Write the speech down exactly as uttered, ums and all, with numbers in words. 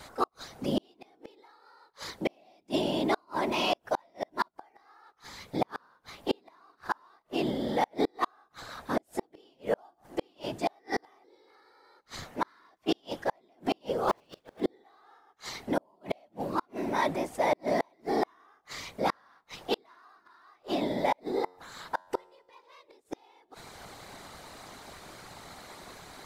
को दीन मिला, बेदीनों ने कलमा पढ़ा, ला इलाहा इल्लल्लाह हस्बी रब्बी जल्लल्लाह, माफी कल्बी गैरुल्लाह नूरे मुहम्मद सल्लल्लाह, ला इलाहा इल्लल्लाह। अपनी बहन से